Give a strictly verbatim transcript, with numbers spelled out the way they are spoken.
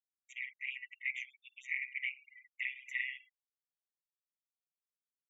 Start painting the picture of what was happening downtown.